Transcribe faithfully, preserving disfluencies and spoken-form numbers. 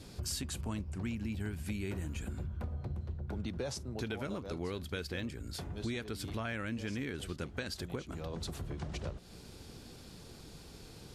six point three liter V eight engine. To develop the world's best engines, we have to supply our engineers with the best equipment.